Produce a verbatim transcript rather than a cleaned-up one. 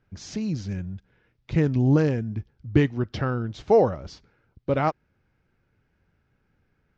season can lend big returns for us. But I